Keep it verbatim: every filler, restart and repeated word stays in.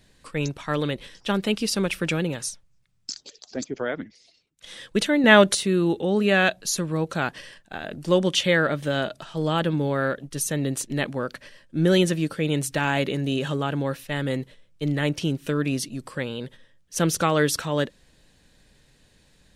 Ukraine Parliament. John, thank you so much for joining us. Thank you for having me. We turn now to Olya Soroka, uh, global chair of the Holodomor Descendants Network. Millions of Ukrainians died in the Holodomor famine in nineteen thirties Ukraine. Some scholars call it